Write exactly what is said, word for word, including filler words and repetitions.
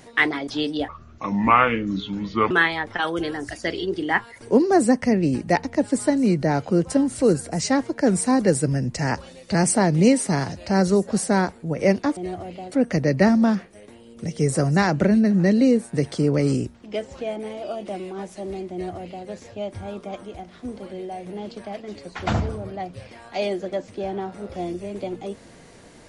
a Najeriya. Amma yanzu zama ya kawo ni nan kasar Ingila. Umma Zakari da aka fi sani da Kultin Foods a shafukan sada zumunta ta sa nesa ta zo kusa wa 'yan Afirka da dama da ke zaune a birnin na Leeds da kewaye. Gaskiya na yi odan ma sannan da na oda gaskiya ta yi daɗi, alhamdulillah na ji daɗin ta sosai wallahi. A yanzu gaskiya na huta yanzu yadda aiki